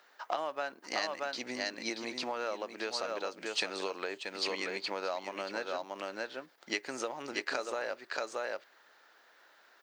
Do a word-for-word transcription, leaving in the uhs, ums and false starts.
Ama ben yani, Ama ben, iki bin yirmi iki yani model alabiliyorsan biraz bütçeni zorlayıp iki bin yirmi iki model almanı öneririm. Almanı öneririm. Yakın zamanda bir kaza yap, bir kaza yap.